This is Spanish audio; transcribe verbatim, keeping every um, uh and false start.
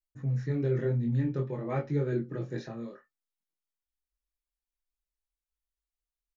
en función del rendimiento por vatio del procesador.